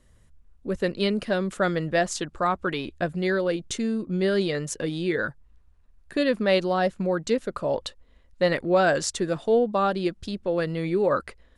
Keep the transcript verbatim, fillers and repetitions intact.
with an income from invested property of nearly two million dollars a year, could have made life more difficult than it was to the whole body of people in New York